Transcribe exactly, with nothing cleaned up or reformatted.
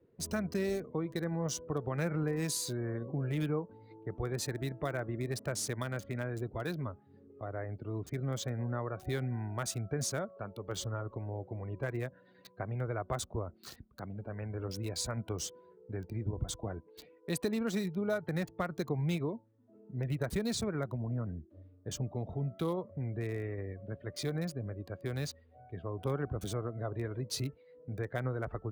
instante, hoy queremos proponerles eh, un libro que puede servir para vivir estas semanas finales de Cuaresma, para introducirnos en una oración más intensa, tanto personal como comunitaria, camino de la Pascua, camino también de los días santos del Triduo Pascual. Este libro se titula Tened parte conmigo, Meditaciones sobre la comunión. Es un conjunto de reflexiones, de meditaciones, que su autor, el profesor Gabriel Ricci, decano de la Facultad